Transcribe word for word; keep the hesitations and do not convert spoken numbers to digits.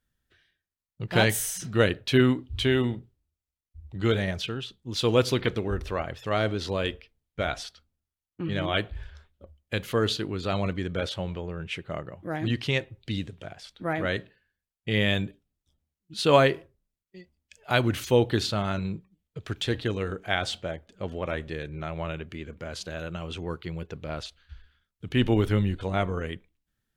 Okay, That's... great. Two, two good answers. So let's look at the word thrive. Thrive is like best. Mm-hmm. You know, I, at first it was, I want to be the best home builder in Chicago. Right. You can't be the best. Right. Right. And so I, I would focus on a particular aspect of what I did, and I wanted to be the best at it. And I was working with the best. The people with whom you collaborate